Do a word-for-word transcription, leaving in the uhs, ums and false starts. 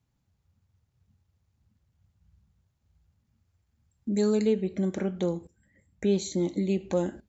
белый лебедь на пруду песня липа